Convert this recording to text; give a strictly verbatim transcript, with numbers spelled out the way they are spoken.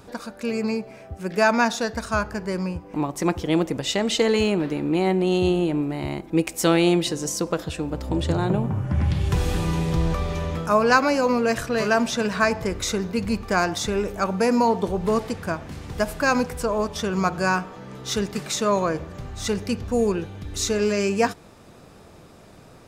השטח הקליני וגם מהשטח האקדמי. המרצים מכירים אותי בשם שלי, הם יודעים מי אני, הם מקצועיים, שזה סופר חשוב בתחום שלנו. העולם היום הולך לעולם של הייטק, של דיגיטל, של הרבה מאוד רובוטיקה. דווקא המקצועות של מגע, של תקשורת, של טיפול, של יחד.